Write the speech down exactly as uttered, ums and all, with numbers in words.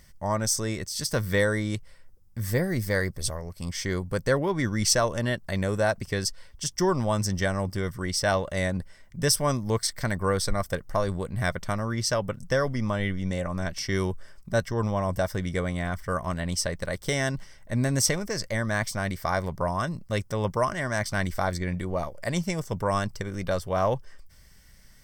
honestly. It's just a very, very, very bizarre looking shoe, but there will be resell in it. I know that because just Jordan ones in general do have resell, and this one looks kind of gross enough that it probably wouldn't have a ton of resell, but there will be money to be made on that shoe. That Jordan one I'll definitely be going after on any site that I can. And then the same with this Air Max ninety-five LeBron. Like the LeBron Air Max ninety-five is going to do well. Anything with LeBron typically does well.